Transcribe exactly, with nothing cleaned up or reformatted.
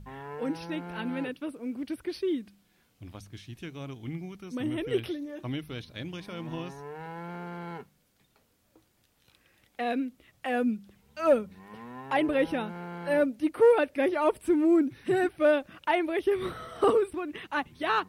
und schlägt an, wenn etwas Ungutes geschieht. Und was geschieht hier gerade Ungutes? Mein Handy klingelt. Haben wir vielleicht Einbrecher im Haus? Ähm, ähm, äh, Einbrecher. Ähm, die Kuh hat gleich aufzumuhen. Hilfe! Einbrecher im Haus. Von, ah, ja,